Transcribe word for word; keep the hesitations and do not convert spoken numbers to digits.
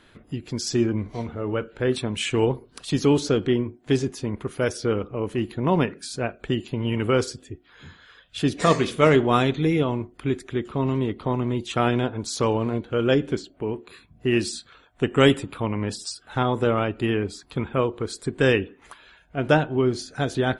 You can see them on her webpage, I'm sure. She's also been visiting professor of economics at Peking University. She's published very widely on political economy, economy, China, and so on, and her latest book is The Great Economists, How Their Ideas Can Help Us Today. And that was Asiatic